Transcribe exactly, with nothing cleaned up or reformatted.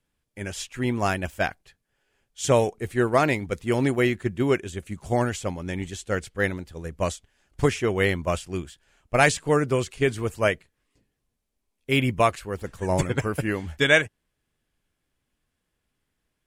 in a streamline effect. So if you're running, but the only way you could do it is if you corner someone, then you just start spraying them until they bust, push you away and bust loose. But I squirted those kids with like eighty bucks worth of cologne and perfume. Did that?